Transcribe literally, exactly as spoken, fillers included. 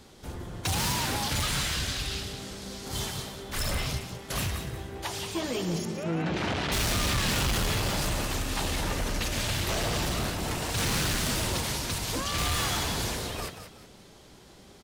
Killing spree.